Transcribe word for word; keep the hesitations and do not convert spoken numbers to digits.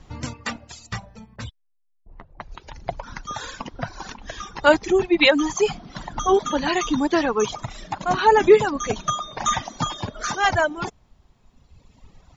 ترور بیبي او ناسي او په لاره کې مدروي هله بیړه وکړئ. ښه ده مور